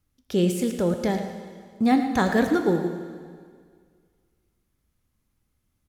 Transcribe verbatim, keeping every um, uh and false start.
കേസിൽ തോറ്റാൽ ഞാൻ തകർന്നു പോകും.